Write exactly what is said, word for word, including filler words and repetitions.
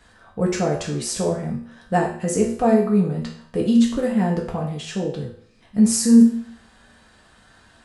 or tried to restore him, that, as if by agreement, they each put a hand upon his shoulder, and soothed